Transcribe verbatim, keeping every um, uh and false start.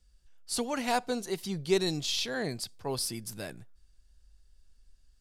So what happens if you get insurance proceeds then?